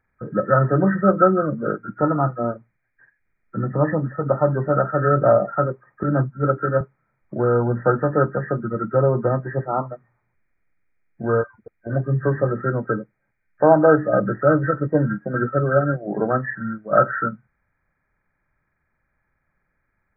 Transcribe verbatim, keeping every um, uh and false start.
لا يعني تيمور شفيق ده بيتكلم عن إن أنت مثلا بتحب حد وفجأة حاجة يبقى حاجة قيمة كبيرة كده، و- والفايتات اللي بتحصل بين الرجالة والبنات بصفة عامة، و- وممكن توصل لفين وكده. طبعا بقى بيتع- بيتعمل بشكل كوميدي كوميدي حلو يعني، ورومانسي وأكشن.